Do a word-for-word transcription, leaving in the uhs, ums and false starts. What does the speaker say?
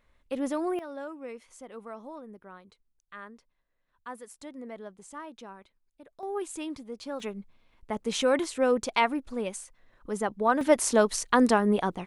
It was only a low roof set over a hole in the ground, and, as it stood in the middle of the side yard, it always seemed to the children that the shortest road to every place was up one of its slopes and down the other.